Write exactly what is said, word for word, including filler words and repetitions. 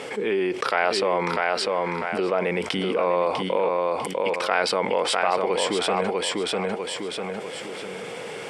øh, drejer sig om, drejer sig om vedvarende energi og, og, og ikke drejer sig om at spare på ressourcerne. ressourcerne.